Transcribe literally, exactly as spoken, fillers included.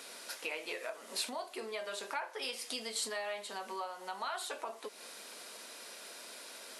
Такие шмотки. У меня даже карта есть скидочная. Раньше она была на Маше. Потом